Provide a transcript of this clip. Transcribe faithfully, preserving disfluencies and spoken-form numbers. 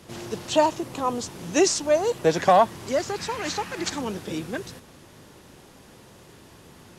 The traffic comes this way. There's a car? Yes, that's all right. It's not going to come on the pavement.